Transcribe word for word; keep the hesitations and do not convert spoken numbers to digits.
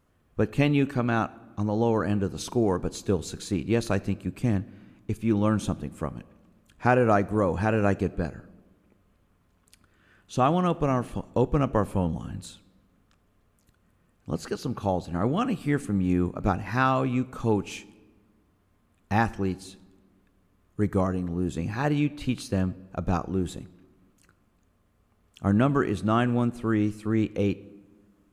But can you come out on the lower end of the score but still succeed? Yes, I think you can if you learn something from it. How did I grow? How did I get better? So I want to open, our, open up our phone lines. Let's get some calls in here. I want to hear from you about how you coach athletes regarding losing. How do you teach them about losing? Our number is nine one three, three eight